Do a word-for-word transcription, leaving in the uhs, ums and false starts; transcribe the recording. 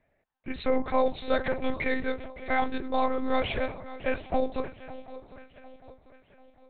The so-called second locative, found in modern Russia, has faltered.